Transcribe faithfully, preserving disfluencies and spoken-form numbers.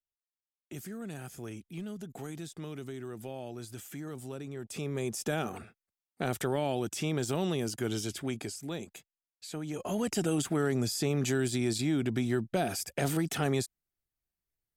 If you're an athlete, you know the greatest motivator of all is the fear of letting your teammates down. After all, a team is only as good as its weakest link. So you owe it to those wearing the same jersey as you to be your best every time you...